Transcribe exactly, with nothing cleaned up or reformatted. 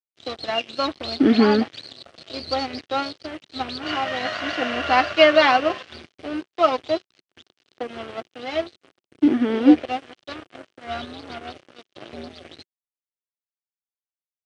otras dos ventanas. Uh-huh. Y pues entonces vamos a ver si se nos ha quedado un poco como lo que ven. Uh-huh. Y otras dos, vamos a ver si